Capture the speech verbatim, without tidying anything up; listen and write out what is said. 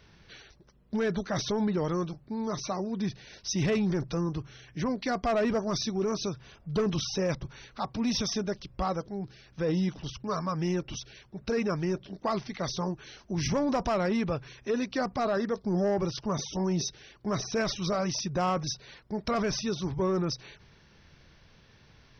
com a educação melhorando, com a saúde se reinventando, João, que a Paraíba com a segurança dando certo, a polícia sendo equipada com veículos, com armamentos, com treinamento, com qualificação. O João da Paraíba, ele quer a Paraíba com obras, com ações, com acessos às cidades, com travessias urbanas,